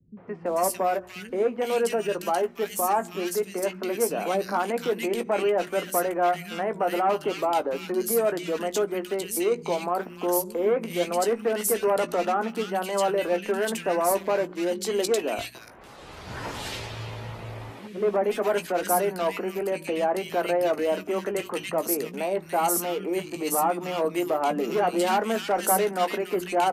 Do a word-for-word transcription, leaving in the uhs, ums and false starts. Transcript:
सेवाओं पर एक जनवरी दो हजार बाईस से पाँच फीसदी टैक्स लगेगा। वहीं खाने के बिल पर भी असर पड़ेगा। नए बदलाव के बाद स्विगी और जोमेटो जैसे ई कॉमर्स को एक जनवरी से उनके द्वारा प्रदान की जाने वाले रेस्टोरेंट सेवाओं पर जीएसटी लगेगा। अगली बड़ी खबर, सरकारी नौकरी के लिए तैयारी कर रहे अभ्यर्थियों के लिए खुशखबरी। नए साल में इस विभाग में होगी बहाली। बिहार में सरकारी नौकरी के चार